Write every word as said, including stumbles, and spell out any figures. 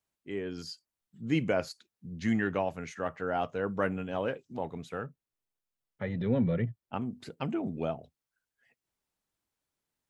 is the best junior golf instructor out there, Brendan Elliott. Welcome, sir. How you doing, buddy? I'm I'm doing well.